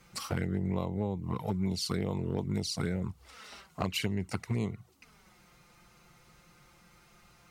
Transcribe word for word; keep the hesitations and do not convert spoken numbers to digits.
חייבים לעבוד, ועוד ניסיון ועוד ניסיון, עד שמתקנים.